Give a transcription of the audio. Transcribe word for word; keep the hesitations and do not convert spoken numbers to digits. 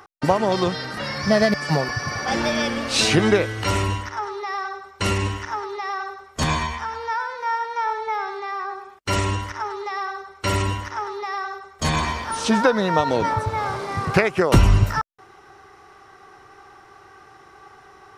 İmamoğlu. Neden İmamoğlu? Şimdi siz de mi İmamoğlu? Peki o.